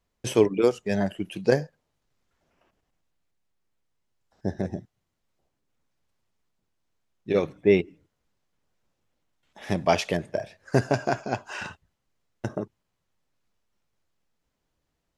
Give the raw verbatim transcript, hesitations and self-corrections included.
soruluyor genel kültürde? Yok değil. Başkentler.